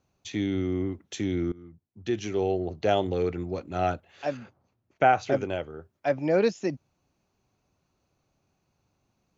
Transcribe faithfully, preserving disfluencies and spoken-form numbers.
to to digital download and whatnot I've, faster I've, than ever. I've noticed that